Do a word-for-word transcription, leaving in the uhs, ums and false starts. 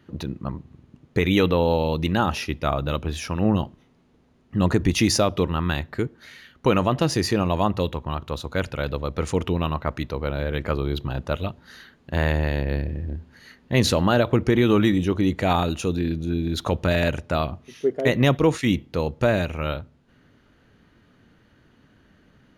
periodo di nascita della PlayStation uno, nonché P C, Saturn e Mac. Poi novantasei sino al novantotto con Octo Soccer tre, dove per fortuna hanno capito che era il caso di smetterla. E, e insomma era quel periodo lì di giochi di calcio, di, di scoperta. E ne approfitto per